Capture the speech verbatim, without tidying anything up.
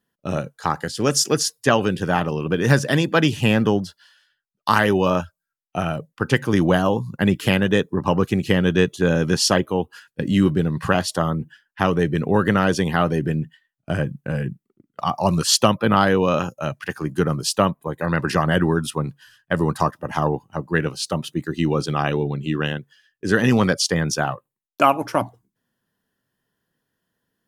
uh, caucus. So let's let's delve into that a little bit. Has anybody handled Iowa uh, particularly well? Any candidate, Republican candidate uh, this cycle that you have been impressed on how they've been organizing, how they've been uh, uh, on the stump in Iowa, uh, particularly good on the stump? Like I remember John Edwards when everyone talked about how how great of a stump speaker he was in Iowa when he ran. Is there anyone that stands out? Donald Trump.